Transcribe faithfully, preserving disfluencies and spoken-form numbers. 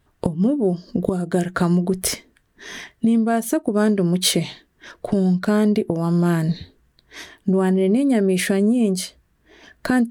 Omubu gwagarukamu guti? Nimbaasa kuba ndi mukye kwonka ndi ow'amaani. Ndwanire n'enyamiishwa nyingi kandi